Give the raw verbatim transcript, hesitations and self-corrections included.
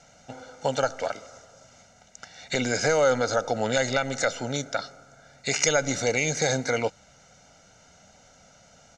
contractual. El deseo de nuestra comunidad islámica sunita es que las diferencias entre los